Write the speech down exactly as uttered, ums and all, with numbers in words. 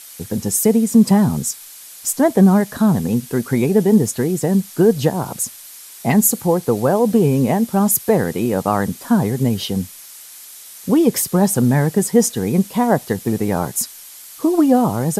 into cities and towns, strengthen our economy through creative industries and good jobs, and support the well-being and prosperity of our entire nation. We express America's history and character through the arts, who we are as a